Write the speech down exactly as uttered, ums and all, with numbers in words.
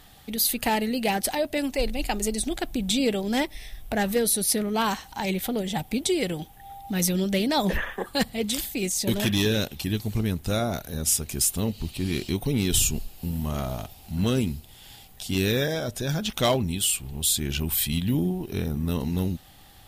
filhos ficarem ligados. Aí eu perguntei a ele, vem cá, mas eles nunca pediram, né, para ver o seu celular? Aí ele falou, já pediram, mas eu não dei não. É difícil, eu né? Eu queria, queria complementar essa questão, porque eu conheço uma mãe que é até radical nisso, ou seja, o filho é, não, não